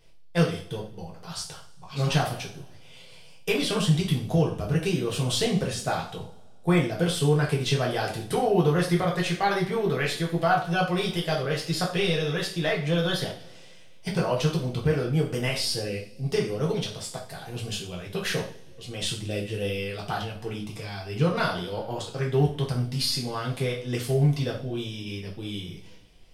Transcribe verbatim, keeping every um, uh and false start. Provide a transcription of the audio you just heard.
E ho detto, boh, basta, basta, non ce la faccio più. E mi sono sentito in colpa, perché io sono sempre stato quella persona che diceva agli altri: tu dovresti partecipare di più, dovresti occuparti della politica, dovresti sapere, dovresti leggere, dovresti... E però a un certo punto, per il mio benessere interiore, ho cominciato a staccare, ho smesso di guardare i talk show, ho smesso di leggere la pagina politica dei giornali, ho, ho ridotto tantissimo anche le fonti da cui, da cui